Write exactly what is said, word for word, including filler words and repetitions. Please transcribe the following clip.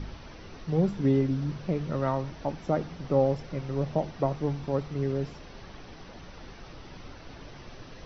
Most rarely hang around outside the doors and will hog bathroom floor mirrors.